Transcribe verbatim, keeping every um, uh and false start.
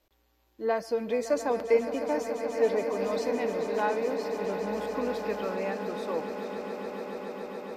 Las sonrisas auténticas se reconocen en los labios y los músculos que rodean los ojos.